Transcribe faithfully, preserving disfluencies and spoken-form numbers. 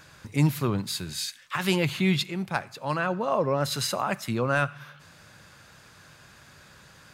influencers, having a huge impact on our world, on our society, on our